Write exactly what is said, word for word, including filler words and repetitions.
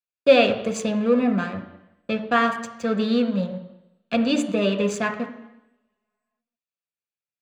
day of the same lunar month, they fast till the evening, and this day they sacrifice